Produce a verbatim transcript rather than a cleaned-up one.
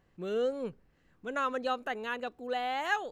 มึงมะนาวมันยอมแต่งงานกับกูแล้ว